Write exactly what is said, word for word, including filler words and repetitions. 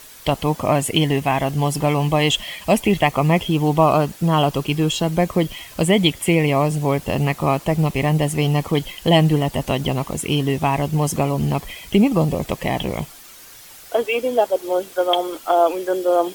tatok az Élő Várad mozgalomba, és azt írták a meghívóba a nálatok idősebbek, hogy az egyik célja az volt ennek a tegnapi rendezvénynek, hogy lendületet adjanak az Élő Várad mozgalomnak. Ti mit gondoltok erről? Az Élő Várad mozgalom uh, úgy gondolom,